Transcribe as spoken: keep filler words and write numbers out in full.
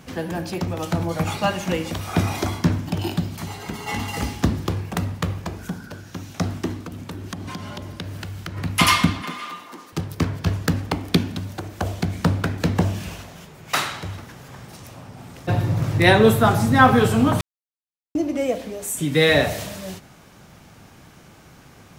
Serkan çekme bakalım oraya. Sadece şurayı çek. Değerli ustam, siz ne yapıyorsunuz? Şimdi pide yapıyoruz. Pide. Evet.